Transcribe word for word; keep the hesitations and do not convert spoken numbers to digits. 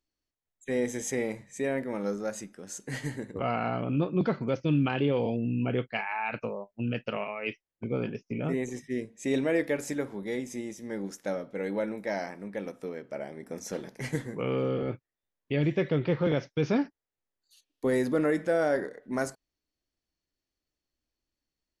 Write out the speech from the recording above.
Sí, sí, sí, sí, eran como los básicos. Wow, ¿no- ¿nunca jugaste un Mario o un Mario Kart o un Metroid, algo del estilo? Sí, sí, sí. Sí, el Mario Kart sí lo jugué y sí, sí me gustaba, pero igual nunca, nunca lo tuve para mi consola. Uh, ¿y ahorita con qué juegas? ¿Pesa? Pues bueno, ahorita más